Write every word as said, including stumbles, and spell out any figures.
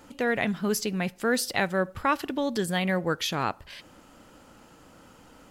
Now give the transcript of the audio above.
third, I'm hosting my first ever Profitable Designer Workshop.